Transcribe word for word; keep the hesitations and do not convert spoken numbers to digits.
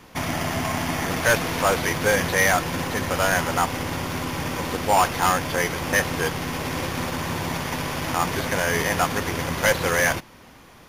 The person is supposed to be burnt out, and since I don't have enough of supply current to even test it, I'm just going to end up ripping the compressor out.